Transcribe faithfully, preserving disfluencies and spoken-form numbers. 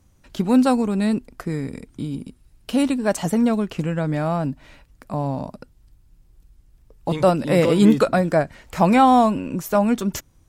기본적으로는 그 이 K리그가 자생력을 기르려면 어 어떤 인, 예, 인권 그러니까 경영성을 좀